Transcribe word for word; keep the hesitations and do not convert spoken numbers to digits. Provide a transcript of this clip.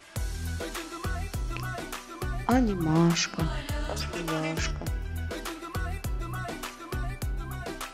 анимашка, пошляшка.